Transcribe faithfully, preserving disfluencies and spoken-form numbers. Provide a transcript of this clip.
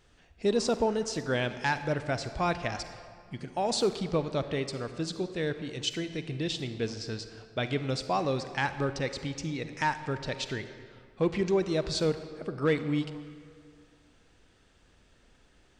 Hit us up on Instagram at Better Faster Podcast. You can also keep up with updates on our physical therapy and strength and conditioning businesses by giving us follows at Vertex P T and at Vertex Strength. Hope you enjoyed the episode. Have a great week.